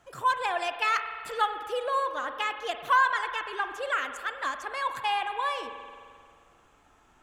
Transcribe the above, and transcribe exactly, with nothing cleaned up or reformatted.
โคตรเลวเลยแกลงที่ลูกเหรอแกเกลียดพ่อมาแล้วแกไปลงที่หลานฉันเหรอฉันไม่โอเคนะเว้ย